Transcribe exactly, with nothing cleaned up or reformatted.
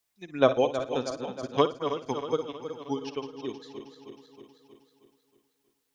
Im Labor das Betäubt auf Kohlenstoffdioxid.